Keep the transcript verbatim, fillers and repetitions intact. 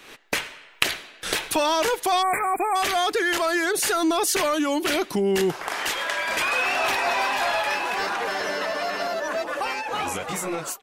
Fara, fara, fara, du var ju känna svajom veku. Записано